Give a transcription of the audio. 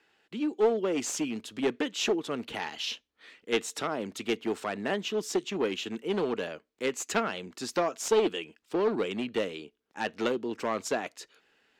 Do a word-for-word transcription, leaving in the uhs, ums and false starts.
Do you always seem to be a bit short on cash? It's time to get your financial situation in order. It's time to start saving for a rainy day. At Global Transact,